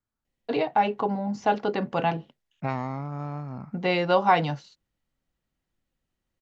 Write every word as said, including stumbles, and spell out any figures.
historia hay como un salto temporal Ah, de dos años.